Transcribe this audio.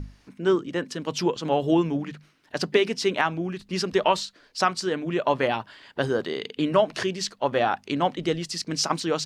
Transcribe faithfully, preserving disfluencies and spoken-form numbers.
ned i den temperatur som overhovedet muligt. Altså begge ting er muligt, ligesom det også samtidig er muligt at være, hvad hedder det, enormt kritisk og være enormt idealistisk, men samtidig også